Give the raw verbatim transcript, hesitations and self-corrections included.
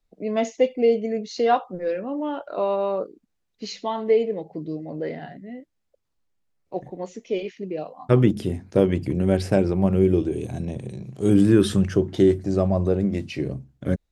Bir meslekle ilgili bir şey yapmıyorum ama aa, pişman değilim okuduğuma da yani. Okuması keyifli bir alan. Tabii ki, tabii ki. Üniversite her zaman öyle oluyor yani. Özlüyorsun, çok keyifli zamanların geçiyor.